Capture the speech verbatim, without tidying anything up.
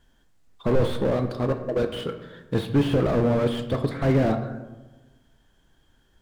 خلاص هو انت خلاص ما بقتش سبيشال او ما بقتش بتاخد حاجه.